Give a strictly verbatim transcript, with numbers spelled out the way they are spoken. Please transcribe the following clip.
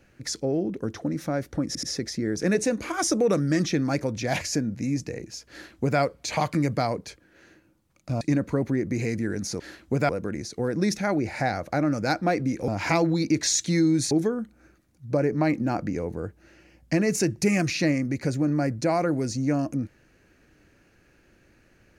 old or twenty-five point six years. And it's impossible to mention Michael Jackson these days without talking about uh, inappropriate behavior in so without celebrities, or at least how we have. I don't know. That might be uh, how we excuse over, but it might not be over. And it's a damn shame, because when my daughter was young,